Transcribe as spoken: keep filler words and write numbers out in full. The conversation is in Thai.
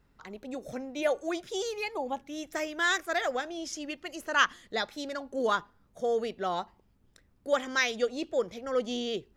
อันนี้ไปอยู่คนเดียวอุ้ยพี่เนี่ยหนูมาดีใจมากจะได้แบบว่ามีชีวิตเป็นอิสระแล้วพี่ไม่ต้องกลัวโควิดหรอกลัวทำไมอยู่ญี่ปุ่นเทคโนโลยี